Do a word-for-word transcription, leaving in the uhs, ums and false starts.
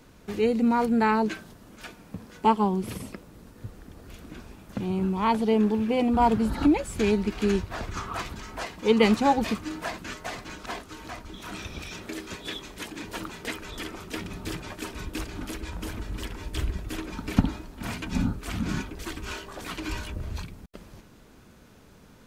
Elim aldığında aldım. Bakağız. Ee, hazır hem bul benim var bizdeki neyse eldeki. Elden çok uzun.